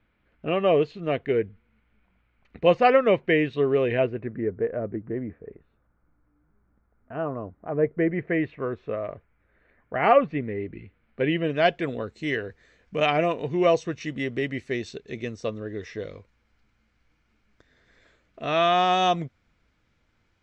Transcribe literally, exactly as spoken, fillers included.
I don't know. This is not good. Plus, I don't know if Baszler really has it to be a, ba- a big baby face. I don't know. I like babyface versus uh, Rousey maybe, but even that didn't work here. But I don't. Who else would she be a babyface against on the regular show? Um,